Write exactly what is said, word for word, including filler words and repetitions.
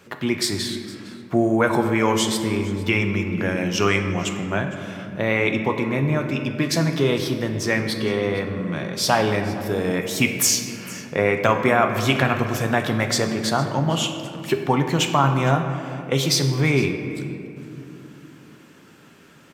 εκπλήξεις που έχω βιώσει στην gaming ε, ζωή μου, ας πούμε. Ε, υπό την έννοια ότι υπήρξαν και hidden gems και ε, silent ε, hits, ε, τα οποία βγήκαν από το πουθενά και με εξέπληξαν, όμως πιο, πολύ πιο σπάνια έχει συμβεί